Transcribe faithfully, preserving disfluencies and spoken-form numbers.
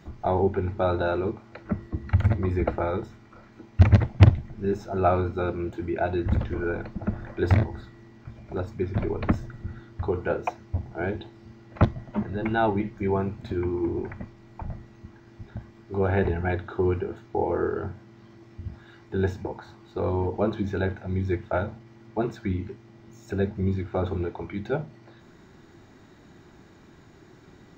our open file dialog, music files. This allows them to be added to the list box. That's basically what this code does. Alright, and then now we, we want to go ahead and write code for the list box. So once we select a music file, once we select the music files from the computer,